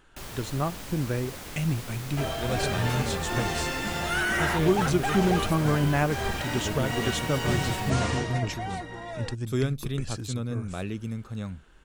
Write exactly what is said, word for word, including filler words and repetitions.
does not convey any idea of silence space. Words of human tongue are inadequate to describe the discoveries of human adventures into the deeper places of Earth. 조연출인 박준호는 말리기는커녕